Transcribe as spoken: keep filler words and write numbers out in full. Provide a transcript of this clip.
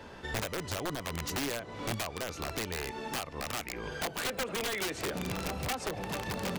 De dotze a una del migdia veuràs la tele per la ràdio. Objetos de una iglesia. Paso.